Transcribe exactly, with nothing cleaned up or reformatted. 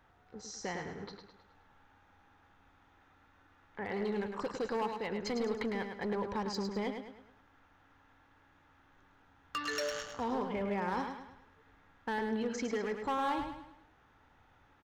send. Alright, and then you're going to click, click go off it and pretend you're looking at a notepad or something. Oh, here we are. And you'll see the reply.